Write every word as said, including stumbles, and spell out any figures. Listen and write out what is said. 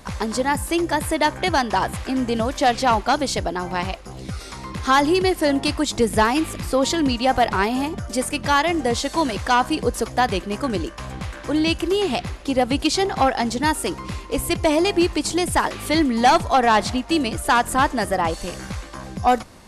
अंजना सिंह का सेडक्टिव अंदाज इन दिनों चर्चाओं का विषय बना हुआ है। हाल ही में फिल्म के कुछ डिजाइन्स सोशल मीडिया पर आए हैं, जिसके कारण दर्शकों में काफी उत्सुकता देखने को मिली। उल्लेखनीय है कि रवि किशन और अंजना सिंह इससे पहले भी पिछले साल फिल्म लव और राजनीति में साथ साथ नजर आए थे और